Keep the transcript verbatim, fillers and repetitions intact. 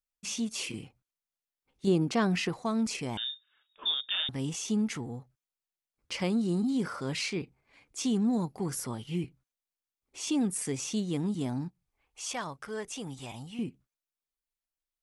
西曲，引仗是荒犬，为新竹。沉吟亦何事？寂寞故所欲。幸此夕盈盈，笑歌尽颜愈。